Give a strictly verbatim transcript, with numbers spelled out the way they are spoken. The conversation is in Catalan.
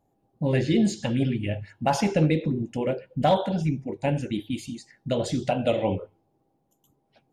La gens Camília va ser també promotora d'altres importants edificis de la ciutat de Roma.